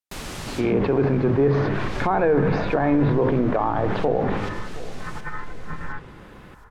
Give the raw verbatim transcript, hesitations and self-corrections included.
here to listen to this kind of strange looking guy talk.